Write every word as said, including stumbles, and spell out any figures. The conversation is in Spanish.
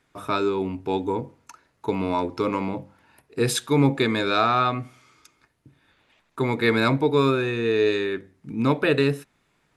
trabajado un poco como autónomo, es como que me da, como que me da un poco de, no pereza,